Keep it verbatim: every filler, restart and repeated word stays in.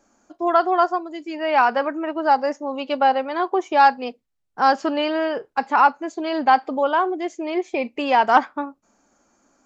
थोड़ा थोड़ा सा मुझे चीजें याद है, बट मेरे को ज्यादा इस मूवी के बारे में ना कुछ याद नहीं। अ, सुनील, अच्छा आपने सुनील दत्त बोला, मुझे सुनील शेट्टी याद आ रहा।